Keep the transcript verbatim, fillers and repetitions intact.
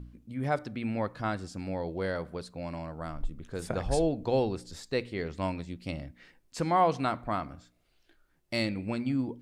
you have to be more conscious and more aware of what's going on around you, because Facts. the whole goal is to stick here as long as you can. Tomorrow's not promised. And when you